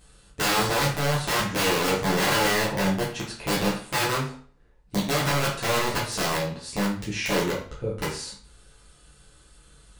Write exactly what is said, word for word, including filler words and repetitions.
Der Bypass would later rely on objects catered forward. The overall target of sound is learned to show a purpose.